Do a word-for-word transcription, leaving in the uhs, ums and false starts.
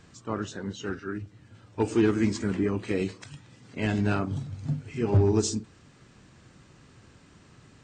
His daughter's having surgery. Hopefully everything's going to be okay. And um, he'll listen.